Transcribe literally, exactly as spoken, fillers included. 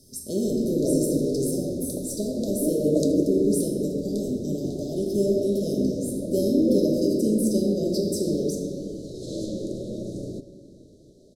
And irresistible desserts. Start by saving thirty-three percent with Prime on all body care and candles. Then get a fifteen stem bunch of tulips